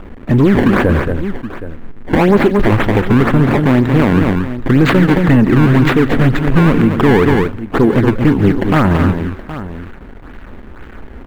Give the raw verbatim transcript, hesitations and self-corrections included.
And Lucy said, why was it possible to misunderstand him, to misunderstand anyone so transparently good, so evidently fine?